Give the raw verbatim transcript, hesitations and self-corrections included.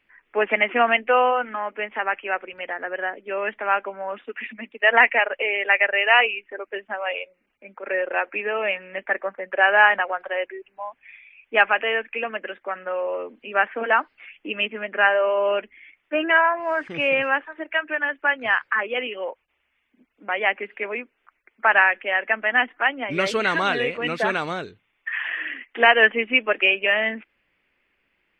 Pues en ese momento no pensaba que iba a primera, la verdad. Yo estaba como súper metida en la, car- eh, la carrera y solo pensaba en, en correr rápido, en estar concentrada, en aguantar el ritmo. Y a falta de dos kilómetros, cuando iba sola y me dice mi entrenador, venga, vamos, que vas a ser campeona de España. Ahí ya digo, vaya, que es que voy para quedar campeona de España. No suena mal, ¿eh? No suena mal. Claro, sí, sí, porque yo en